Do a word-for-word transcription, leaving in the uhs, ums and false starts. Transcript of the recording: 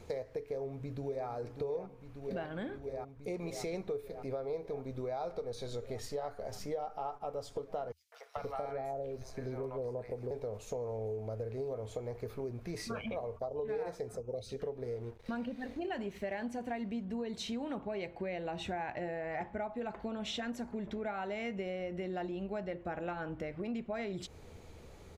sette che è un B due alto. B due, Bene. B due, e mi sento effettivamente un B due alto, nel senso che sia, sia a, ad ascoltare che parlare, il non, non sono un madrelingua, non sono neanche fluentissimo, ma però lo parlo cioè, bene senza grossi problemi. Ma anche perché la differenza tra il B due e il C uno poi è quella, cioè eh, è proprio la conoscenza culturale de, della lingua e del parlante, quindi poi il